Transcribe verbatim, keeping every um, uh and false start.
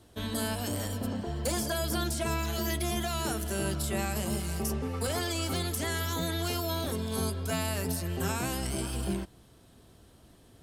This love's uncharted off the tracks. We're leaving town, we won't look back tonight.